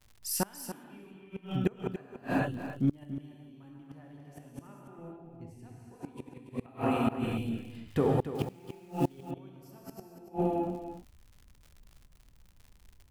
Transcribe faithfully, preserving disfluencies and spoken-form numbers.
Sadio dow dal ñande manditare kesal mako e sappo e joyi avril to to